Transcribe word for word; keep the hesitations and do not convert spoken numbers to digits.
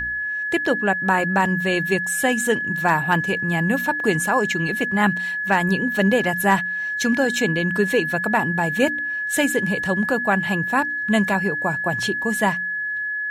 Tiếp tục loạt bài bàn về việc xây dựng và hoàn thiện nhà nước pháp quyền xã hội chủ nghĩa Việt Nam và những vấn đề đặt ra, chúng tôi chuyển đến quý vị và các bạn bài viết Xây dựng hệ thống cơ quan hành pháp, nâng cao hiệu quả quản trị quốc gia.